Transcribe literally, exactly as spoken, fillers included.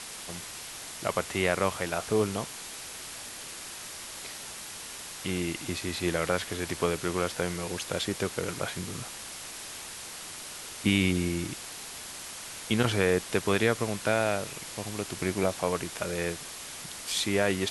la pastilla roja y la azul, ¿no? Y, y sí, sí, la verdad es que ese tipo de películas también me gusta, sí, tengo que verlas sin duda. Y, y no sé, te podría preguntar, por ejemplo, tu película favorita, de si hay